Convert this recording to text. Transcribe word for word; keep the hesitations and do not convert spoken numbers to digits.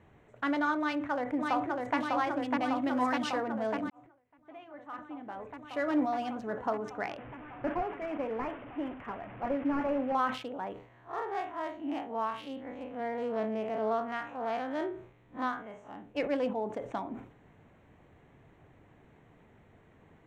I'm an online color consultant specializing in Benjamin Moore and Sherwin-Williams. Today we're talking about Sherwin-Williams Repose Gray. Repose Gray is a light paint color, but is not a washy light. I like how you get washy, particularly when they get a long natural light on them. Not this one. It really holds its own.